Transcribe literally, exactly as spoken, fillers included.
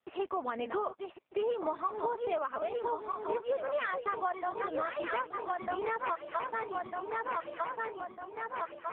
देखेको भनेको त्यही महँगो सेवा हो। त्यसले पनि आशा गरेर